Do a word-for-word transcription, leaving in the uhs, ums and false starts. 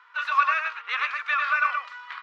De relève et récupère le ballon.